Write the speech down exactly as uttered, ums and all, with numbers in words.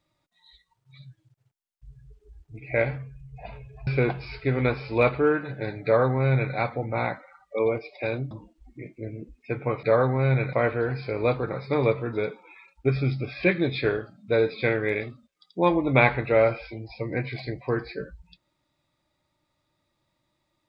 Okay. So it's given us Leopard and Darwin and Apple Mac O S ten. And ten point Darwin and five here. So Leopard, not Snow Leopard, but this is the signature that it's generating, along with the M A C address and some interesting ports here.